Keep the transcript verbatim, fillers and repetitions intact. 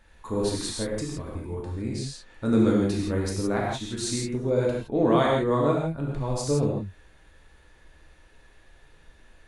course expected by the orderlies, and the moment he raised the latch he received the word, "All right, Your Honour," and passed on.